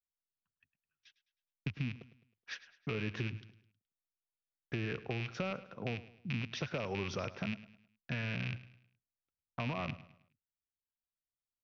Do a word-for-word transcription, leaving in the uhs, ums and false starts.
Öğretirim. Ee, olsa o, mutlaka olur zaten. Ee, ama